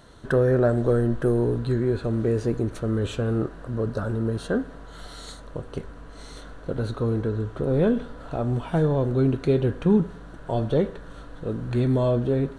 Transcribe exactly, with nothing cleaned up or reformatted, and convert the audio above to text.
tutorial I'm going to give you some basic information about the animation. Okay, let us go into the tutorial. um, how I'm going to create a two object, so game object